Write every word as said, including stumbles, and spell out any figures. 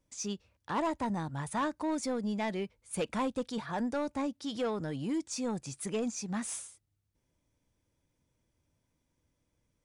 し、新たなマザー工場になる世界的半導体企業の誘致を実現します。